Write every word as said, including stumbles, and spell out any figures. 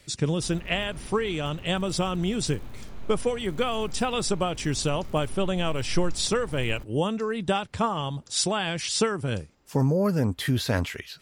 Can listen ad-free on Amazon Music. Before you go, tell us about yourself by filling out a short survey at Wondery dot com slash survey. For more than two centuries,